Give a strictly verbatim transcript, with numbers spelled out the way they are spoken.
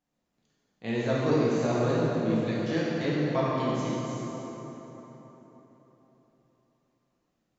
An example is salmon with lecture and pumpkin seeds.